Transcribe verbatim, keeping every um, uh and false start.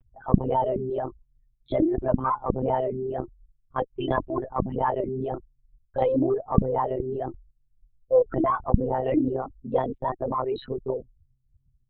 अभयारण्य, चंद्रप्रभा अभयारण्य, हस्तिनापुर अभयारण्य, कैमूर अभयारण्य, ओखला अभयारण्य यांचा समावेश होतो.